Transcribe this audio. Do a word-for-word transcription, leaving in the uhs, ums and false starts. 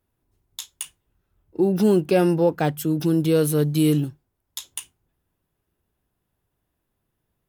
Ugwu nke mbụ kacha ugwu ndị ọzọ dị elu.